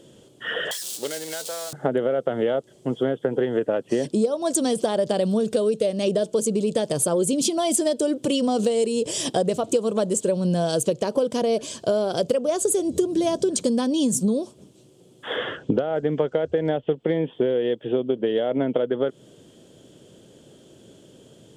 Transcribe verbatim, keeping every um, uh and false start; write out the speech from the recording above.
Bună dimineața, adevărat am înviat. Mulțumesc pentru invitație. Eu mulțumesc tare, tare mult că, uite, ne-ai dat posibilitatea să auzim și noi sunetul primăverii. De fapt, e vorba despre un spectacol care uh, trebuia să se întâmple atunci când a nins, nu? Da, din păcate ne-a surprins episodul de iarnă. Într-adevăr,